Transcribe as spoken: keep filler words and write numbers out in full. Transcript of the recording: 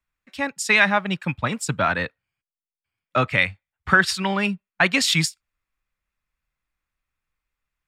I can't say I have any complaints about it. Okay, personally, I guess she's